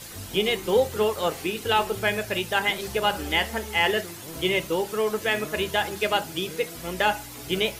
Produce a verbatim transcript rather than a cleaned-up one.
जिन्हें दो करोड़ और बीस लाख रुपए में खरीदा है। इनके बाद नेथन एलिस जिन्हें दो करोड़ रुपए में खरीदा। इनके बाद दीपक होंडा जिन्हें